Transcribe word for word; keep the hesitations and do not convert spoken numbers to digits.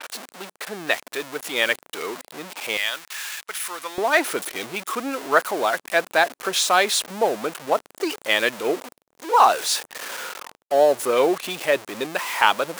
connected with the anecdote in hand, but for the life of him he couldn't recollect at that precise moment what the anecdote was, although he had been in the habit of